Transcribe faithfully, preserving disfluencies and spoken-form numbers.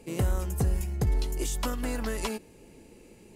Ish ma mirë me i